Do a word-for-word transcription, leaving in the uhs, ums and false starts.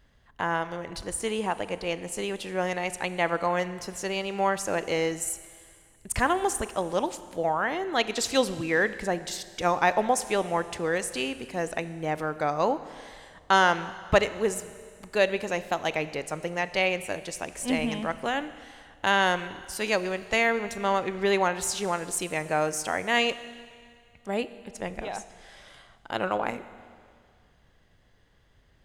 Um, we went into the city, had like a day in the city, which was really nice. I never go into the city anymore, so it is, it's kind of almost like a little foreign. Like it just feels weird because I just don't, I almost feel more touristy because I never go. Um, but it was good because I felt like I did something that day instead of just like staying mm-hmm. in Brooklyn. Um, so yeah, we went there, we went to the MoMA. We really wanted to see, she wanted to see Van Gogh's Starry Night, right? It's Van Gogh's. Yeah. I don't know why.